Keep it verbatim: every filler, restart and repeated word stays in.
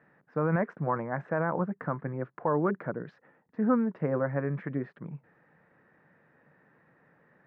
So the next morning I set out with a company of poor woodcutters, to whom the tailor had introduced me.